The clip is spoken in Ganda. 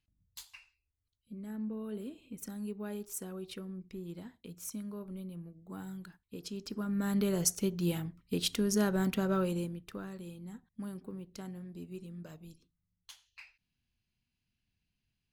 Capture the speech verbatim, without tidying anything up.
Namboole esangibwayo ekisaawe ky'omupiira ekisinga obunene mu ggwanga ekiyitibwa Mandela Stadium ekituuza abantu abawera emitwalo ena mu enkumi ttaano mu bibiri mu babiri.